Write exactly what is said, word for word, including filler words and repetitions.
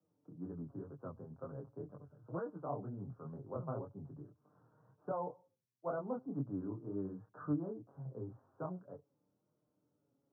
you to be here for something from an educational perspective. So where is this all leading for me? What am I looking to do? So what I'm looking to do is create a some. A,